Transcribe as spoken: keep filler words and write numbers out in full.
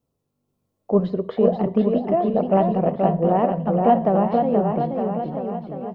Construcció atípica de planta rectangular amb planta baixa i un pis.